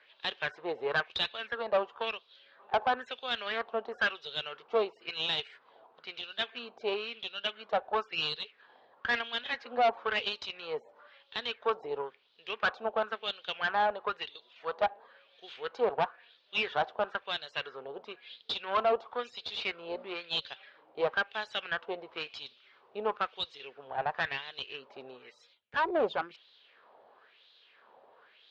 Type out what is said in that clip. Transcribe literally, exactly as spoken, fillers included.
ari pasi pezera kuti akwanise kuenda kuchikoro, akwanise kuva noya tinoti sarudzo kana kuti choice in life, kuti ndinoda kuitei, ndinoda kuita kozi here. Kana mwana achinge apfuura eighteen years ane kodzero, ndo patinokwanisa kuwanika mwana ane kodzero yekuvhota, kuvhoterwa, uye zvachikwanisa kuwana sarudzo nekuti tinoona kuti constitution yedu yenyika yakapasa muna twenty thirteen inopa kodzero kumwana kana ane eighteen years. Pane zvamu